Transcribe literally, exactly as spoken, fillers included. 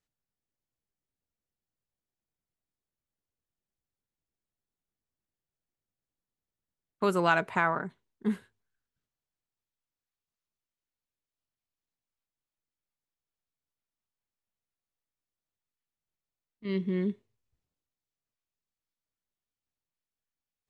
It was a lot of power. Hmm.